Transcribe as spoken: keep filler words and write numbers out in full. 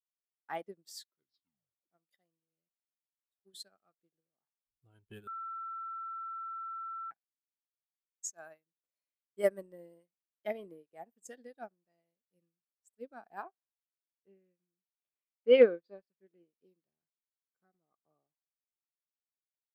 items omkring øh, trusser og billeder. Nej, billeder. Så øh, jamen, øh, jeg vil egentlig gerne fortælle lidt om, hvad en stripper er. Øh, det er jo så selvfølgelig en, der kommer og